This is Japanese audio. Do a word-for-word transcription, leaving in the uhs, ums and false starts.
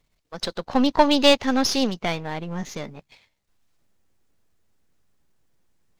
まあ、ちょっと込み込みで楽しいみたいのありますよね。